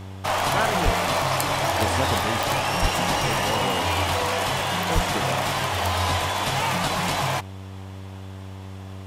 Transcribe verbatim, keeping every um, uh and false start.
The second baseman.